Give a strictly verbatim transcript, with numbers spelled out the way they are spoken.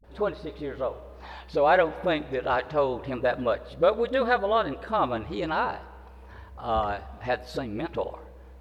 twenty-six years old. So I don't think that I told him that much. But we do have a lot in common. He and I uh, had the same mentor.